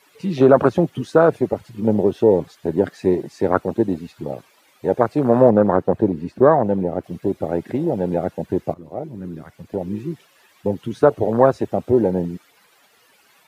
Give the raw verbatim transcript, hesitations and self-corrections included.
Si, j'ai l'impression que tout ça fait partie du même ressort, c'est-à-dire que c'est, c'est raconter des histoires. Et à partir du moment où on aime raconter les histoires, on aime les raconter par écrit, on aime les raconter par l'oral, on aime les raconter en musique. Donc tout ça, pour moi, c'est un peu la même.